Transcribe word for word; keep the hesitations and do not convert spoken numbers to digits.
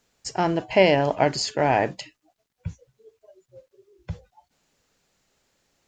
On the Pale are described.